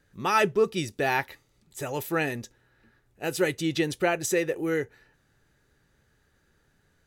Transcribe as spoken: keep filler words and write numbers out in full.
MyBookie's back. Tell a friend. That's right, D Gen's proud to say that we're